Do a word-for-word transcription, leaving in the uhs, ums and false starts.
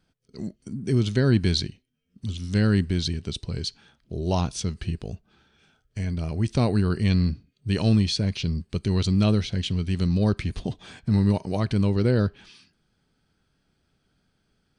it was very busy. It was very busy at this place. Lots of people. And uh, we thought we were in the only section, but there was another section with even more people. And when we walked in over there,